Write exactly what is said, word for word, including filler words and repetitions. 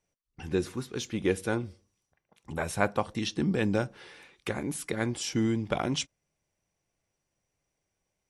das Fußballspiel gestern, das hat doch die Stimmbänder ganz, ganz schön beansprucht.